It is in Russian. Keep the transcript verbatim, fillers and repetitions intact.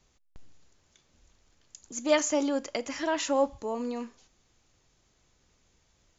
сбер салют это хорошо помню